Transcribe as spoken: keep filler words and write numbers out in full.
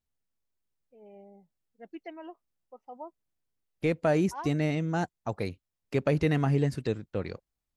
Eh, repítemelo, por favor. ¿Qué país Ah, tiene más, ok, ¿qué país tiene más islas en su territorio?